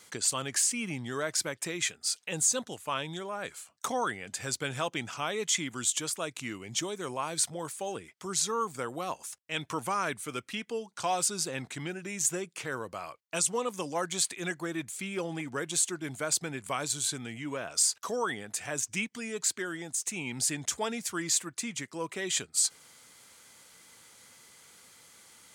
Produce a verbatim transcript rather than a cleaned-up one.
Focus on exceeding your expectations and simplifying your life. Corient has been helping high achievers just like you enjoy their lives more fully, preserve their wealth, and provide for the people, causes, and communities they care about. As one of the largest integrated fee-only registered investment advisors in the U S, Corient has deeply experienced teams in twenty-three strategic locations.